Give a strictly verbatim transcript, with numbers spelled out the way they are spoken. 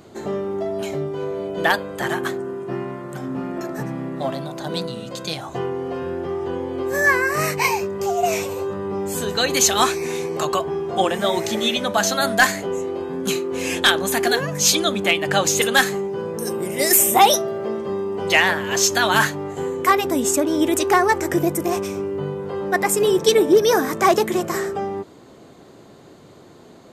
だったら俺のために生きてよ。うわー、綺麗。すごいでしょ。ここ俺のお気に入りの場所なんだ。あの魚シノみたいな顔してるな。うるさい。じゃあ明日は彼と一緒にいる時間は格別で、私に生きる意味を与えてくれた。